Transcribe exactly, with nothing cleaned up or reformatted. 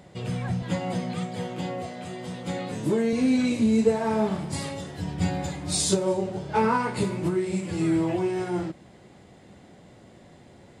Breathe out so I can breathe you in.